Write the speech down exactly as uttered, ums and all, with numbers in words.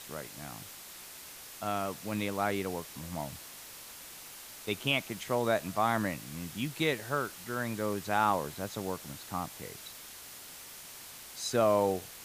right now uh, when they allow you to work from home. They can't control that environment. And if you get hurt during those hours, that's a workman's comp case. So